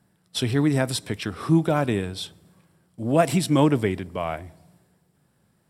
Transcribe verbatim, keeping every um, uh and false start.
So here we have this picture, who God is, what he's motivated by,